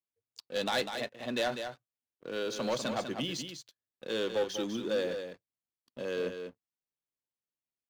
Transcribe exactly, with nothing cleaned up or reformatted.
Øh, nej, han, han er, øh, som også han har bevist, øh, vokset ud af, øh,